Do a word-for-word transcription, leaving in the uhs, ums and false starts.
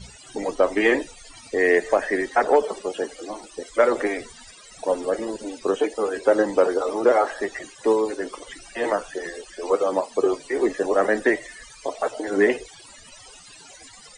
como también eh, facilitar otros proyectos, ¿no? Es claro que cuando hay un proyecto de tal envergadura hace que todo el ecosistema se, se vuelva más productivo, y seguramente a partir de